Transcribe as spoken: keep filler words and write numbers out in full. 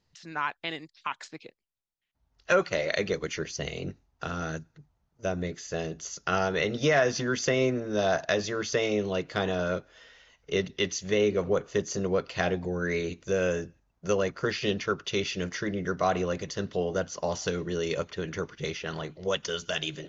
It's not an intoxicant. Okay, I get what you're saying. Uh, that makes sense. Um, and yeah, as you were saying that, as you were saying, like kind of, it it's vague of what fits into what category. The the like Christian interpretation of treating your body like a temple, that's also really up to interpretation. Like, what does that even